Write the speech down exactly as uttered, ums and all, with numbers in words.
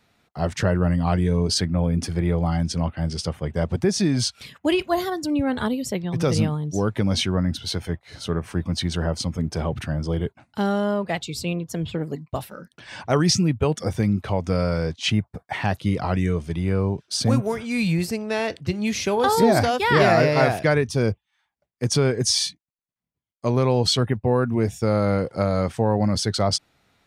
I've tried running audio signal into video lines and all kinds of stuff like that. But this is... What do you, what happens when you run audio signal into video lines? It doesn't work unless you're running specific sort of frequencies or have something to help translate it. Oh, got you. So you need some sort of like buffer. I recently built a thing called a cheap, hacky audio video synth. Wait, weren't you using that? Didn't you show us oh, some yeah. stuff? Yeah, yeah, yeah, yeah, I, yeah. I've got it to... It's a, it's a little circuit board with uh, uh, four oh one oh six oscillator.